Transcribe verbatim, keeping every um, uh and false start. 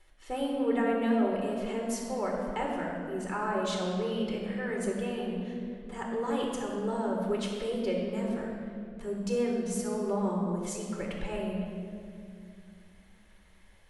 Fain would I know if henceforth ever these eyes shall read in hers again that light of love which faded never, though dimmed so long with secret pain.